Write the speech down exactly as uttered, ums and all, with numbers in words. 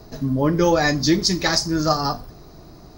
Mondo and Jinx and Cassidy are up.